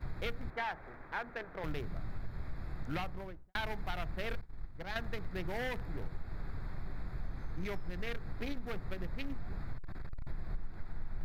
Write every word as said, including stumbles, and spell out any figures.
eficaces ante el problema, lo aprovecharon para hacer grandes negocios y obtener pingües beneficios.